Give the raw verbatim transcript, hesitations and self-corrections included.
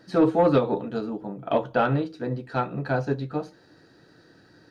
zur Vorsorgeuntersuchung, auch dann nicht, wenn die Krankenkasse die Kosten